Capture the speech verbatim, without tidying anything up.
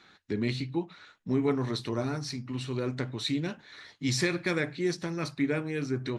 de México, muy buenos restaurantes, incluso de alta cocina, y cerca de aquí están las pirámides de Teotihuacán.